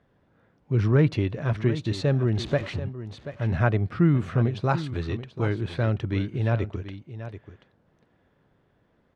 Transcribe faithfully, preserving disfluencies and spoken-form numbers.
was rated after its December inspection and had improved from its last visit, where it was found to be inadequate.